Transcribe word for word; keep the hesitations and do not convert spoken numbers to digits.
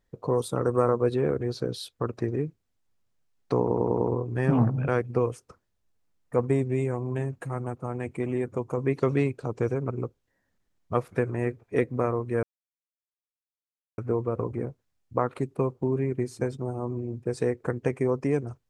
देखो साढ़े बारह बजे रिसेस पड़ती थी, तो मैं और हम्म। मेरा एक दोस्त कभी भी हमने खाना खाने के लिए तो कभी कभी खाते थे, मतलब हफ्ते में एक एक बार हो गया, दो बार हो गया। बाकी तो पूरी रिसेस में हम, जैसे एक घंटे की होती है ना,